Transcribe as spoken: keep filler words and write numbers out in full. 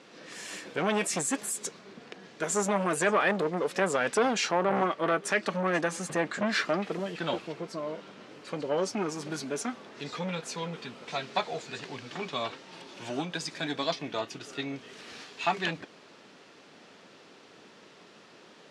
Wenn man jetzt hier sitzt, das ist nochmal sehr beeindruckend auf der Seite. Schau doch mal, oder zeig doch mal, das ist der Kühlschrank. Warte mal, ich genau. guck mal kurz noch von draußen, das ist ein bisschen besser. In Kombination mit dem kleinen Backofen, der hier unten drunter wohnt, das ist die kleine Überraschung dazu. Deswegen haben wir den